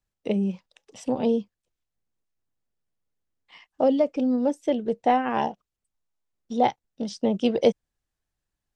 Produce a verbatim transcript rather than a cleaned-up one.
ايه اسمه ايه؟ اقول لك الممثل بتاع. لا، مش نجيب اس.